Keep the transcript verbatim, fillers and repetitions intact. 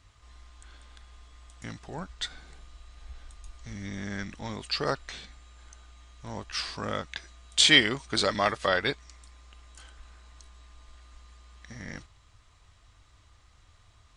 import, and oil truck, oil truck two, because I modified it, and